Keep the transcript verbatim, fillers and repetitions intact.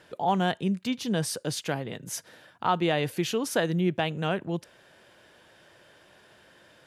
honour Indigenous Australians. R B A officials say the new banknote will